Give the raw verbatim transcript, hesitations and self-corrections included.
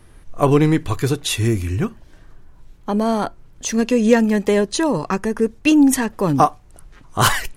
아버님이 밖에서 제 얘기를요? 아마 중학교 이 학년 때였죠? 아까 그 삥 사건. 아, 아